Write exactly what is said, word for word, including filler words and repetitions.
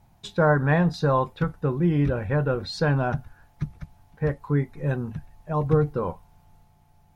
Co-star Mansell took the lead ahead of Sanna, Pequic and Alberto.